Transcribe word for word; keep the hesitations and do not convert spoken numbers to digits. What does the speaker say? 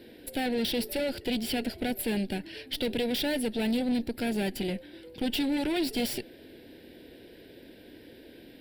составила шесть целых три десятых процента, что превышает запланированные показатели. Ключевую роль здесь